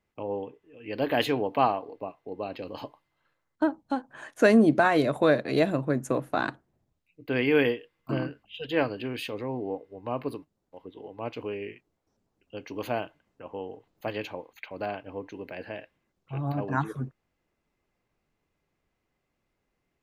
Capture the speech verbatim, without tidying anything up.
然后也得感谢我爸，我爸我爸教的好。所以你爸也会也很会做饭。对，因为嗯，嗯是这样的，就是小时候我我妈不怎么会做，我妈只会呃煮个饭，然后番茄炒炒蛋，然后煮个白菜，这她哦，我就打辅